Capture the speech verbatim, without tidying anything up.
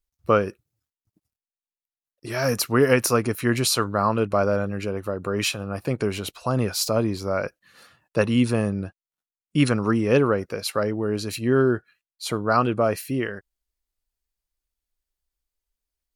But yeah, it's weird. It's like if you're just surrounded by that energetic vibration, and I think there's just plenty of studies that that even even reiterate this, right? Whereas if you're surrounded by fear,